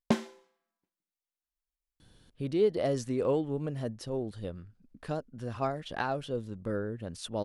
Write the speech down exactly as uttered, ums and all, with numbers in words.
He did as the old woman had told him, cut the heart out of the bird and swallowed